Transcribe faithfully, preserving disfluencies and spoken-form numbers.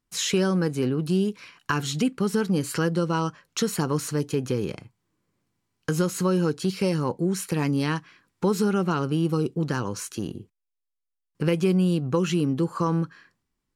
šiel medzi ľudí a vždy pozorne sledoval, čo sa vo svete deje. Zo svojho tichého ústrania pozoroval vývoj udalostí. Vedený Božím duchom